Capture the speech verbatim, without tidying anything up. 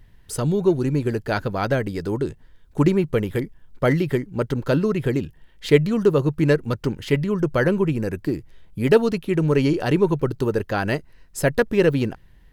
சமூக உரிமைகளுக்காக வாதாடியதோடு, குடிமைப் பணிகள், பள்ளிகள் மற்றும் கல்லூரிகளில் ஷெட்யூல்டு வகுப்பினர் மற்றும் ஷெட்யூல்டு பழங்குடியினருக்கு இடஒதுக்கீடு முறையை அறிமுகப்படுத்துவதற்கான சட்டப்பேரவையின்